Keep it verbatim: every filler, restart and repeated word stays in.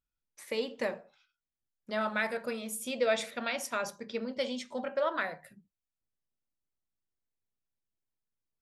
feita, né, uma marca conhecida, eu acho que fica mais fácil, porque muita gente compra pela marca.